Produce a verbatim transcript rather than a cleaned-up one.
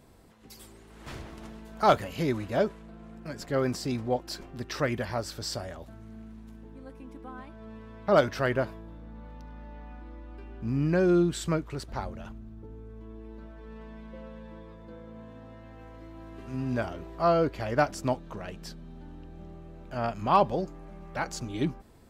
Okay, here we go. Let's go and see what the trader has for sale. You looking to buy? Hello, trader. No smokeless powder. No. Okay, that's not great. Uh, marble? That's new.